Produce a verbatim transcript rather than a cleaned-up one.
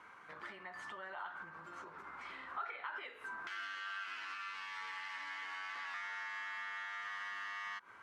Prämenstruelle Atmung und so. Okay, ab geht's!